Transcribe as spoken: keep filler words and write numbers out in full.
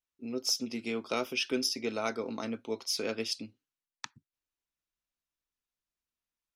nutzten die geografisch günstige Lage, um eine Burg zu errichten.